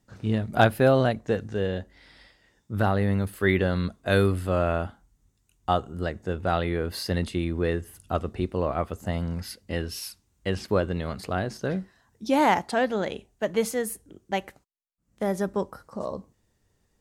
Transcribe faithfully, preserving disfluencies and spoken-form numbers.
Yeah, I feel like that the valuing of freedom over uh, like the value of synergy with other people or other things is is where the nuance lies, though. Yeah, totally. But this is like, there's a book called